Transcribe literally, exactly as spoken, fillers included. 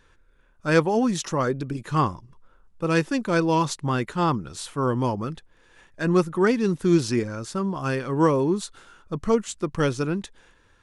I have always tried to be calm, but I think I lost my calmness for a moment, and with great enthusiasm I arose, approached the President,